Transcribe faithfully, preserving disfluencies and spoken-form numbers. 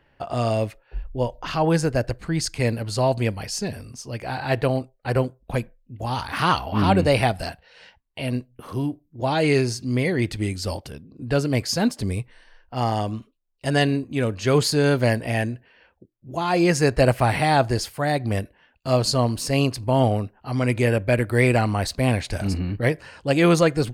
of, well, how is it that the priest can absolve me of my sins? Like, I, I don't, I don't quite, why, how, mm. how do they have that? And who, why is Mary to be exalted? It doesn't make sense to me. Um, and then, you know, Joseph and, and why is it that if I have this fragment of some saint's bone, I'm going to get a better grade on my Spanish test, mm-hmm. right? Like, it was like this